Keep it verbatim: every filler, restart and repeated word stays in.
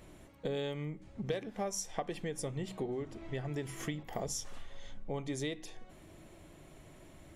Ähm, Battle Pass habe ich mir jetzt noch nicht geholt. Wir haben den Free Pass. Und ihr seht,